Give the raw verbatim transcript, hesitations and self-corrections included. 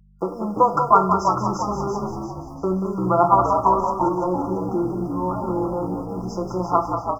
Embark upon this crusade, ending by households creating the evil alien, the second half of